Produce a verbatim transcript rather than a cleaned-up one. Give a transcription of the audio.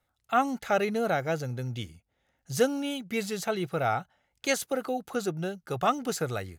आं थारैनो रागा जोंदों दि जोंनि बिजिरसालिफोरा केसफोरखौ फोजोबनो गोबां बोसोर लायो!